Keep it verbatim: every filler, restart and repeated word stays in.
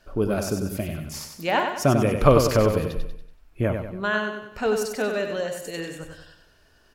with us and the fans. Yeah. Someday, post-COVID. Yeah. My post-COVID list is